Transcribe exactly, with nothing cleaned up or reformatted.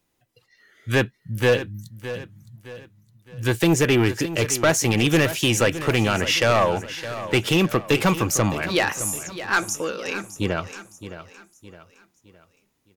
the the the the the things that he was expressing, and even if he's like putting on a show, they came from they come from somewhere. Yes, absolutely. You know, you know, you know, you know.